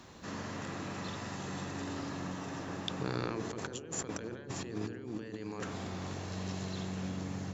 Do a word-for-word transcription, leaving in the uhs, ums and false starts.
покажи фотографии дрю бэрримор